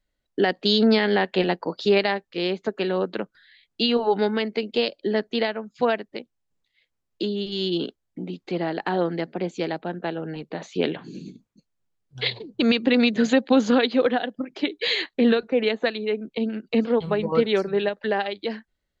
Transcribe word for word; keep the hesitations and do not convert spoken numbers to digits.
la tiña, la que la cogiera, que esto, que lo otro. Y hubo un momento en que la tiraron fuerte y literal, a donde aparecía la pantaloneta, cielo. No, Y mi primito se puso a llorar porque él no quería salir en, en, en ropa en interior boxer. de la playa.